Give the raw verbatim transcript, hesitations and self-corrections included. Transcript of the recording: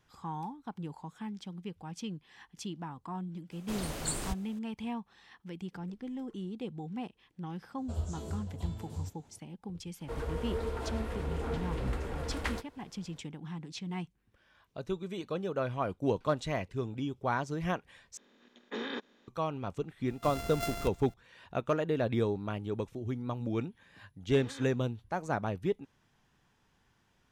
khó, gặp nhiều khó khăn trong cái việc quá trình chỉ bảo con những cái điều mà con nên nghe theo. Vậy thì có những cái lưu ý để bố mẹ nói không mà con phải tâm phục khẩu phục sẽ cùng chia sẻ với quý vị trong tiểu mục nhỏ trước khi khép lại chương trình Chuyển động Hà Nội trưa nay. Thưa quý vị, có nhiều đòi hỏi của con trẻ thường đi quá giới hạn con mà vẫn khiến con tâm phục khẩu phục. À, có lẽ đây là điều mà nhiều bậc phụ huynh mong muốn. James Lemon, tác giả bài viết